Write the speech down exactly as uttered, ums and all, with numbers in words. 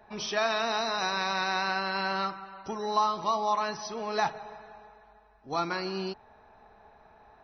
شاقوا الله ورسوله ومن